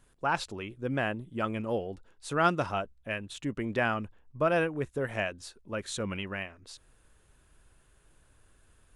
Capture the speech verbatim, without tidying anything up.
Lastly, the men, young and old, surround the hut and, stooping down, butt at it with their heads, like so many rams.